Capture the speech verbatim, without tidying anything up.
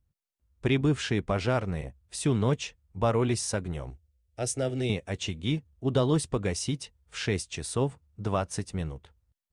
Прибывшие пожарные всю ночь боролись с огнем. Основные очаги удалось погасить в шесть часов двадцать минут.